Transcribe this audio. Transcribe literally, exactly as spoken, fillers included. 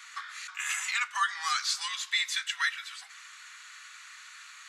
In a parking lot, slow speed situations, there's a